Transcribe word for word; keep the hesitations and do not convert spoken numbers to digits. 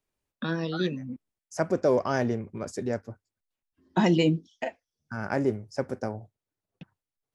Alim. Siapa tahu alim maksud dia apa? Alim. Ha, alim. Siapa tahu?